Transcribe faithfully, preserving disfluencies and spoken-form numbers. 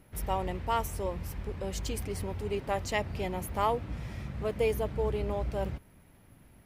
stavnem pasu, sčistili smo tudi ta čep, ki je nastal v tej zapori noter.